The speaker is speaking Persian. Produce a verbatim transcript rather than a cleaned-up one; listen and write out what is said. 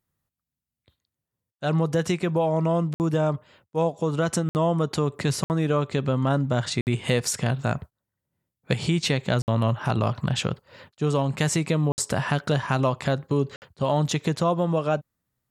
در مدتی که با آنان بودم با قدرت نام تو کسانی را که به من بخشیدی حفظ کردم و هیچ یک از آنان هلاک نشد جز آن کسی که مستحق هلاکت بود تا آنچه کتاب مقدس